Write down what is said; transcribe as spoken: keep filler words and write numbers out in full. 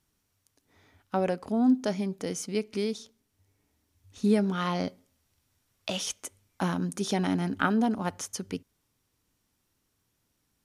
Aber der Grund dahinter ist wirklich, hier mal echt ähm, dich an einen anderen Ort zu begeben.